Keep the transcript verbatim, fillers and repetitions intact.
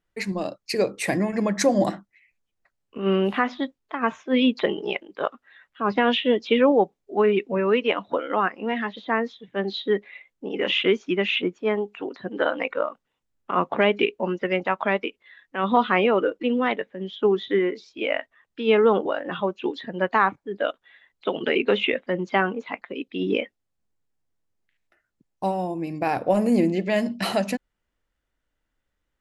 为什么这个权重这么重啊？嗯，它是大四一整年的，它好像是，其实我我有我有一点混乱，因为它是三十分是你的实习的时间组成的那个啊、credit，我们这边叫 credit，然后还有的另外的分数是写毕业论文，然后组成的大四的总的一个学分，这样你才可以毕业。哦，明白。哇，那你们这边